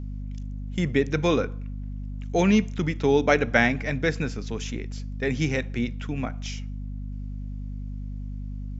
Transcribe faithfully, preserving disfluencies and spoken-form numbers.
He bit the bullet, only to be told by the bank and business associates that he had paid too much.